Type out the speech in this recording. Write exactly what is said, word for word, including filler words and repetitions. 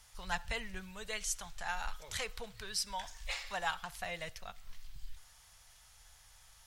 qu'on appelle le modèle standard, très pompeusement. Voilà, Raphaël, à toi.